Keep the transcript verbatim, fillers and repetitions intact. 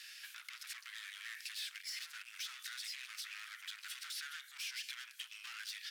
la plataforma que hi ha a nivell que és periodista, nosaltres i que Barcelona representa tots els recursos que vam tombar la gent.